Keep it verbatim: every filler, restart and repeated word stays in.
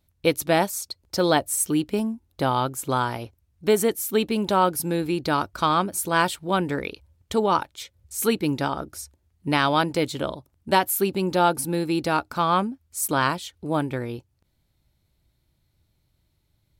It's best to let sleeping dogs lie. Visit sleepingdogsmovie.com slash Wondery to watch Sleeping Dogs, now on digital. That's sleepingdogsmovie.com slash Wondery.